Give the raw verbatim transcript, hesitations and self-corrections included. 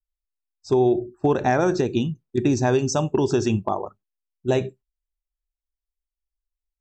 So for error checking, it is having some processing power. Like